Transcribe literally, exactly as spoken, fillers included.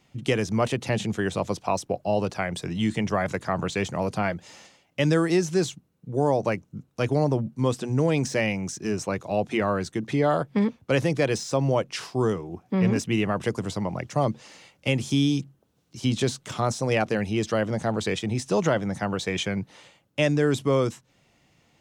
get as much attention for yourself as possible all the time so that you can drive the conversation all the time. And there is this world, like like one of the most annoying sayings is like all P R is good P R. Mm-hmm. But I think that is somewhat true mm-hmm. in this media environment, particularly for someone like Trump. And he he's just constantly out there and he is driving the conversation. He's still driving the conversation. And there's both